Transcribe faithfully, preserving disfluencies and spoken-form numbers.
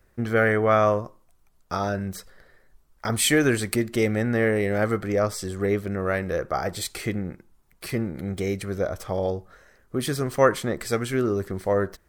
very well, and I'm sure there's a good game in there. You know, everybody else is raving around it, but I just couldn't couldn't engage with it at all, which is unfortunate because I was really looking forward